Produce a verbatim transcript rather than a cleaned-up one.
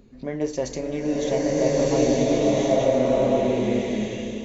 Tremendous testimony to strength and character of our United Nations.